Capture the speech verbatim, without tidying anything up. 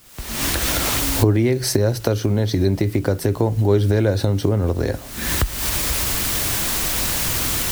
Horiek zehaztasunez identifikatzeko goiz dela esan zuen ordea.